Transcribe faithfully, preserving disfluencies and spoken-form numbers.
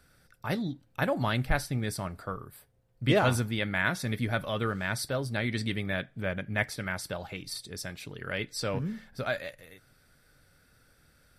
I, I don't mind casting this on curve because yeah. of the amass. And if you have other amass spells, now you're just giving that, that next amass spell haste, essentially, right? So, mm-hmm. so I,